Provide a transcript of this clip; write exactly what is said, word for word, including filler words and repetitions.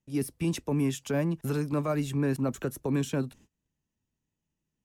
jest pięć pomieszczeń. Zrezygnowaliśmy na przykład z pomieszczenia